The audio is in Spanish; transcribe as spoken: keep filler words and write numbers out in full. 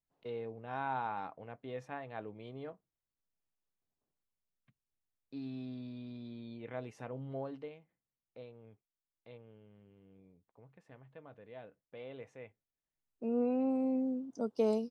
eh, una, una pieza en aluminio y realizar un molde en, en, ¿cómo es que se llama este material? P L C. Mm, ok.